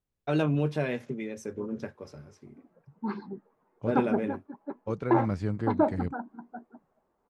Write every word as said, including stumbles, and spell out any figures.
Hablan muchas estupideces por muchas cosas, así que vale Otra, la pena. otra animación que, que